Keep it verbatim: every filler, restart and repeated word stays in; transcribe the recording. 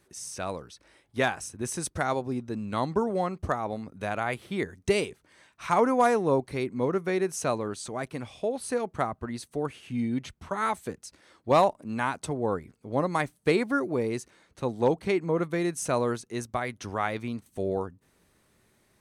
sellers. Yes, this is probably the number one problem that I hear. Dave, how do I locate motivated sellers so I can wholesale properties for huge profits? Well, not to worry. One of my favorite ways to locate motivated sellers is by driving for